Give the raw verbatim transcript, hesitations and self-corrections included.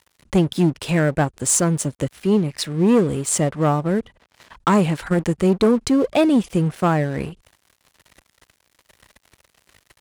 think you'd care about the Sons of the Phoenix, really," said Robert. "I have heard that they don't do anything fiery."